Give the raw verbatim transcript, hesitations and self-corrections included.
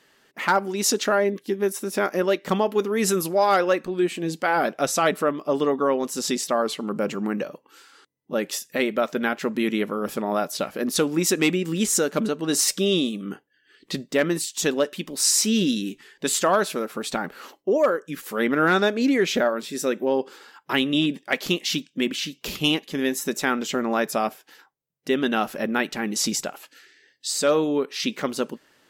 have Lisa try and convince the town and like come up with reasons why light pollution is bad, aside from a little girl wants to see stars from her bedroom window. Like, hey, about the natural beauty of Earth and all that stuff. And so Lisa, maybe Lisa comes up with a scheme to demonstrate, to let people see the stars for the first time. Or you frame it around that meteor shower and she's like, well, I need, I can't, she, maybe she can't convince the town to turn the lights off dim enough at nighttime to see stuff. So she comes up with